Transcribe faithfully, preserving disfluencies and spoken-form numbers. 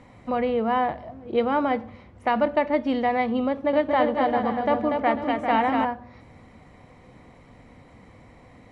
મળે એવા એવામાં જ સાબરકાંઠા જિલ્લાના હિંમતનગર તાલુકાના વક્તાપુર પ્રાથમિક શાળામાં